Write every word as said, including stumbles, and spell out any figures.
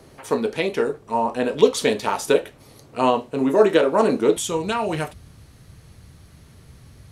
from the painter, uh, and it looks fantastic, um, and we've already got it running good, so now we have to